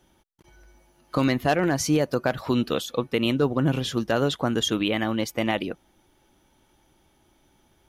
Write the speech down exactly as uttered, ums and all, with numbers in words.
Comenzaron así a tocar juntos, obteniendo buenos resultados cuando subían a un escenario.